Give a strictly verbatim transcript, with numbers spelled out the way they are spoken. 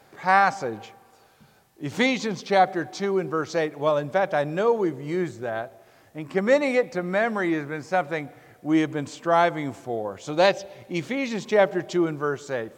passage, Ephesians chapter two and verse eight. Well, in fact, I know we've used that, and committing it to memory has been something we have been striving for. So that's Ephesians chapter two and verse eight.